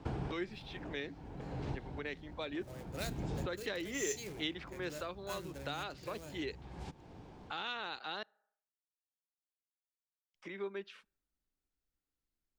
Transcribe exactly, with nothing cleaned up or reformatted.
dois Stickman, tipo bonequinho palito. Só que aí eles começavam a lutar, só que a, a incrivelmente